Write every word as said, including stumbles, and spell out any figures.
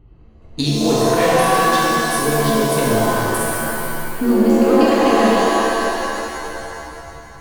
И вот какая сегодняшняя тема.